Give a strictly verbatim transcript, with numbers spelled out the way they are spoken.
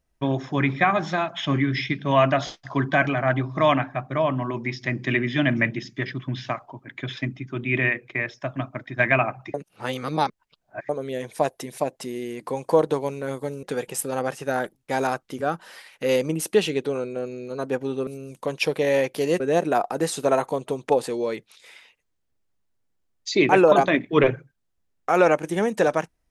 fuori casa, sono riuscito ad ascoltare la radiocronaca, però non l'ho vista in televisione e mi è dispiaciuto un sacco perché ho sentito dire che è stata una partita galattica. Ai, mamma, mamma mia, infatti, infatti concordo con, con te perché è stata una partita galattica. E mi dispiace che tu non, non- non abbia potuto, mm, con ciò che, che hai detto, vederla. Adesso te la racconto un po' se vuoi. Sì, Allora, raccontami pure. allora praticamente la partita